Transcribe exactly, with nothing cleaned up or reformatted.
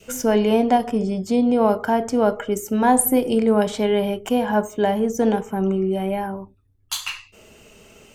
walienda kijijini wakati wa Krismasi ili washerehekee hafla hizo na familia yao.